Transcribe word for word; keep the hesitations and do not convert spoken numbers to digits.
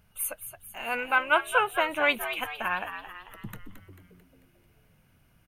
And I'm not sure if androids get that.